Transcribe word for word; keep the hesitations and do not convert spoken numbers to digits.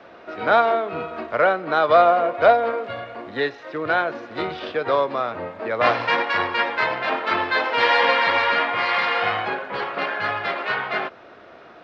Нам рановато, есть у нас еще дома дела.